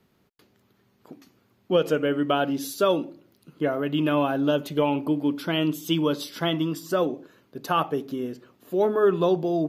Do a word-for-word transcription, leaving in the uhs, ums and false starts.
What's up, everybody? So, you already know I love to go on Google Trends, see what's trending. So, the topic is former Lobo